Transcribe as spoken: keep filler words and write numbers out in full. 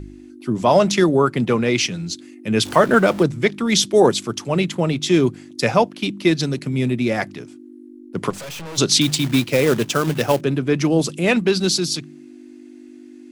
through volunteer work and donations, and has partnered up with Victory Sports for twenty twenty-two to help keep kids in the community active. The professionals at C T B K are determined to help individuals and businesses succeed.